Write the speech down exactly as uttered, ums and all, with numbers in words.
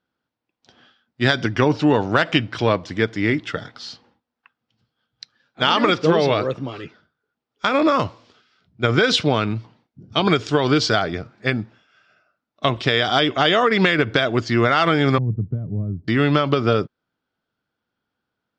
You had to go through a record club to get the eight tracks. Now I'm going to throw a worth money. I don't know. Now this one, I'm going to throw this at you. And okay, I, I already made a bet with you, and I don't even know what the bet was. Do you remember the